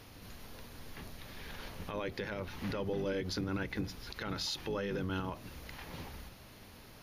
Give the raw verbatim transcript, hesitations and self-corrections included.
I like to have double legs, and then I can kind of splay them out.